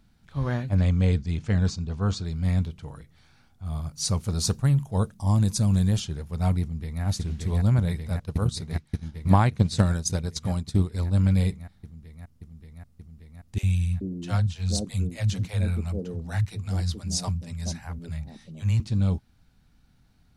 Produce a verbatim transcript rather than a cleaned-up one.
Correct. And they made the fairness and diversity mandatory. Uh, so for the Supreme Court, on its own initiative, without even being asked to, to eliminate that diversity, my concern is that it's going to eliminate the judges being educated enough to recognize when something is happening. You need to know